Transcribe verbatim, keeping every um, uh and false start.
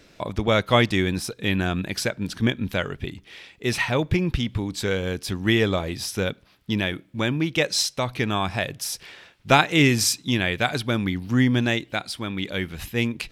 of the work I do in in um, acceptance commitment therapy is helping people to to realize that, you know, when we get stuck in our heads, that is, you know, that is when we ruminate. That's when we overthink.